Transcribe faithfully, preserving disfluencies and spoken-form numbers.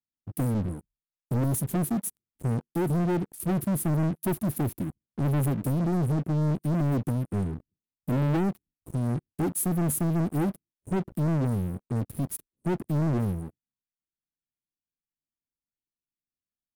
Gambler. In Massachusetts, call eight hundred, three two seven, five oh five oh or visit gambling helpline n a dot org. In New York, call eight seven seven eight, hope N Y or text HOPE-N Y.